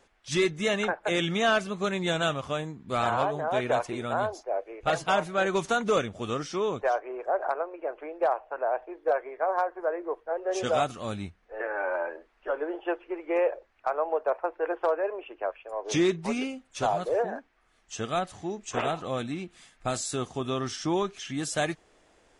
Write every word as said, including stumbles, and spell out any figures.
جدی یعنی علمی عرض میکنین یا نه میخواین به هر حال اون غیرت ایرانی است؟ پس حرفی برای گفتن داریم، خدا رو شکر. دقیقاً الان میگم تو این ده سال اخیر دقیقاً حرفی برای گفتن داریم. چقدر عالی. جالب این چیزی که دیگه الان مدت‌ها سر صادر میشه کفش ما. جدی؟ چقدر خوب. چقدر خوب، چقدر عالی. پس خدا رو شکر. یه سری